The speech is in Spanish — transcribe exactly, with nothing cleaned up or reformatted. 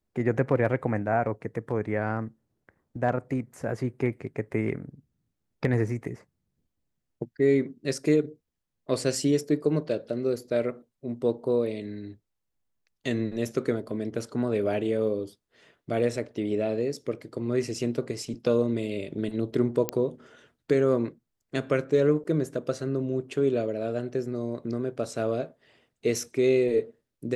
que yo te podría recomendar o que te podría dar tips así que, que, que te que necesites. Ok, es que, o sea, sí estoy como tratando de estar un poco en, en esto que me comentas como de varios, varias actividades, porque como dices, siento que sí todo me, me nutre un poco, pero aparte de algo que me está pasando mucho y la verdad antes no, no me pasaba, es que